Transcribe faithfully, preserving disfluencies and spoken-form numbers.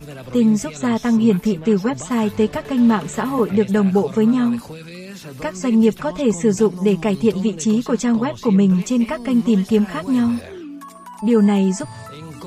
Tin giúp gia tăng hiển thị từ website tới các kênh mạng xã hội được đồng bộ với nhau. Các doanh nghiệp có thể sử dụng để cải thiện vị trí của trang web của mình trên các kênh tìm kiếm khác nhau. Điều này giúp